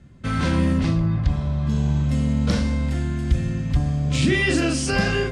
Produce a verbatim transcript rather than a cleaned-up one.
Jesus said